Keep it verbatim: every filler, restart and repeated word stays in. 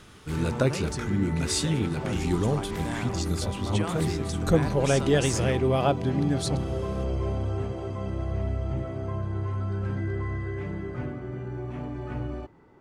L'attaque la plus massive, la plus violente depuis dix-neuf cent soixante-treize. Comme pour la guerre israélo-arabe de mille neuf cents.